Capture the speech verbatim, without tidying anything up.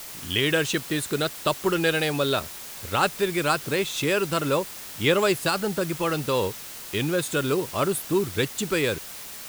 Leadership తీసుకున్న తప్పుడు నిర్ణయం వల్ల రాత్రికి రాత్రే షేరు ధరలో ఇరవై శాతం తగ్గిపోవడంతో ఇన్వెస్టర్లు అరుస్తూ రెచ్చిపోయారు.